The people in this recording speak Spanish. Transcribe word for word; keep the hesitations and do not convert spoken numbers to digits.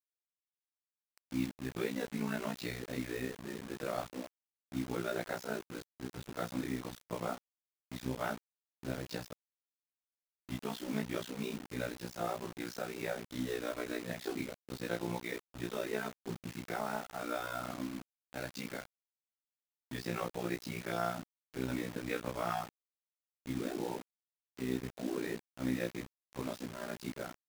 y después ella tiene una noche ahí de, de, de trabajo y vuelve a la casa, desde, desde su casa donde vive con su papá, y su papá la rechaza. Y yo asumí, yo asumí que la rechazaba porque él sabía que ella era bailarina exótica. Entonces era como que yo todavía justificaba a la, a la chica. Yo decía, no, pobre chica, pero también entendía al papá. Y luego eh, descubre, a medida que conoce más a la chica,